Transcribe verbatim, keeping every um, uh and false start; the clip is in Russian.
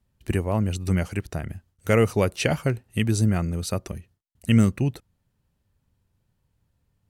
Перевал между двумя хребтами. Горой Хлад-Чахаль и Безымянной высотой. Именно тут